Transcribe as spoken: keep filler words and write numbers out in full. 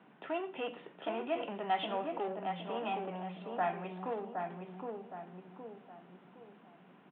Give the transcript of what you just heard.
Twin Peaks Canadian International School, Saint Anthony's Primary School.